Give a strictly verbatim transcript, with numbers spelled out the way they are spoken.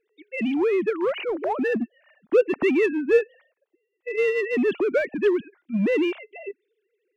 Anyway, that Russia wanted. But the thing is, is that, and this went back to there was many,